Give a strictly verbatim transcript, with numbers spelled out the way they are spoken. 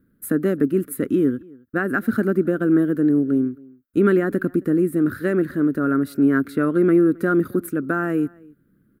שדה בגיל צעיר, ואז אף אחד לא דיבר על מרד הנעורים. עם עליית הקפיטליזם אחרי מלחמת העולם השנייה, כשההורים היו יותר מחוץ לבית,